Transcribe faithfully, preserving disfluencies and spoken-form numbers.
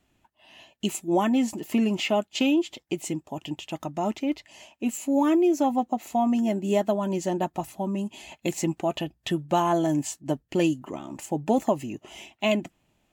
If one is feeling shortchanged, it's important to talk about it. If one is overperforming and the other one is underperforming, it's important to balance the playground for both of you. And